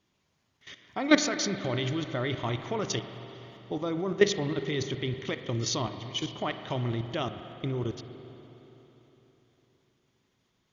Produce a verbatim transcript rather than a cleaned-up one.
Anglo-Saxon coinage was very high quality, although one, this one appears to have been clipped on the sides, which was quite commonly done in order to